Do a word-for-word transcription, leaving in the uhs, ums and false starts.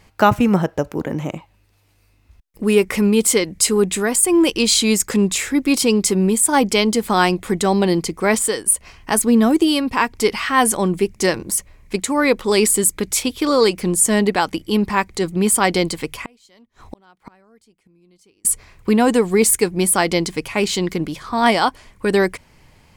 काफ़ी महत्वपूर्ण है. We are committed to addressing the issues contributing to misidentifying predominant aggressors, as we know the impact it has on victims. Victoria Police is particularly concerned about the impact of misidentification on our priority communities. We know the risk of misidentification can be higher where there are